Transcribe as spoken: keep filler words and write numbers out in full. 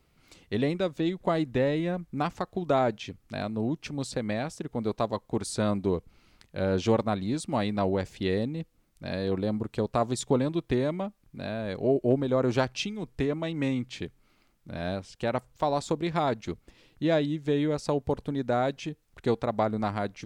Ele ainda veio com a ideia na faculdade, né? No último semestre, quando eu estava cursando uh, jornalismo aí na U F N, né? Eu lembro que eu estava escolhendo o tema, né? ou, ou melhor, eu já tinha o tema em mente, né? Que era falar sobre rádio. E aí veio essa oportunidade, porque eu trabalho na rádio